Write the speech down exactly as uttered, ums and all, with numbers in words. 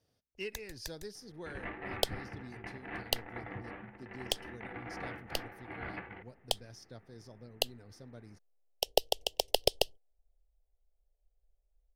It is. So this is where it pays to be in tune kind of with the, the dude's Twitter and stuff and kind of figure out what the best stuff is. Although, you know, somebody's